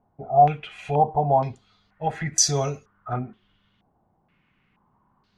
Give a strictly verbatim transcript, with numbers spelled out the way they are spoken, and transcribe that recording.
Alt-Vorpommern offiziell an